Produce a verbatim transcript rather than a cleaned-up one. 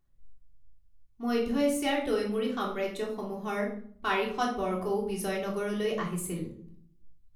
মধ্য এছিয়াৰ তৈমুৰি সাম্ৰাজ্যসমূহৰ পাৰিষদবৰ্গও বিজয়নগৰলৈ আহিছিল।